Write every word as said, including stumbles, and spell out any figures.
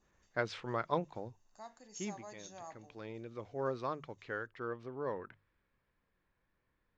As for my uncle, Как he рисовать began to жабу? complain of the horizontal character of the road.